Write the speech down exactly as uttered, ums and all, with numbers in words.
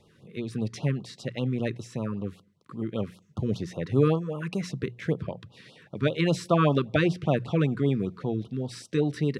it was an attempt to emulate the sound of, of Portishead, who are, well, I guess, a bit trip-hop, but in a style that bass player Colin Greenwood called more stilted